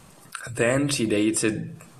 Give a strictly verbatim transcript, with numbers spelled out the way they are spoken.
Then she dated